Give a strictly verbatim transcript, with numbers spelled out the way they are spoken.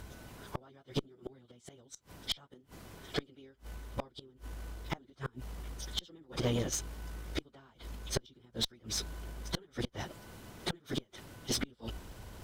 or while you're out there hitting your Memorial Day sales, shopping, drinking beer, barbecuing, having a good time, just remember what today is. People died so that you can have those freedoms. Don't ever forget that. Don't ever forget. It's beautiful.